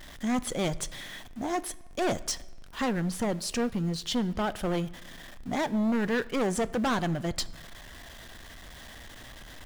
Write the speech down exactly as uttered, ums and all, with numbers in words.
That's it. That's it, Hiram said, stroking his chin thoughtfully. That murder is at the bottom of it.